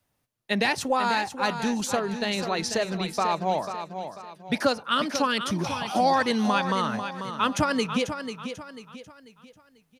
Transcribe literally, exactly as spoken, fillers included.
And that's why, and that's why I do certain I do things certain like seventy-five hard. hard. Because I'm because trying to I'm harden, harden my mind. mind. I'm trying to get, I'm trying to get, trying to get, trying to get, trying to get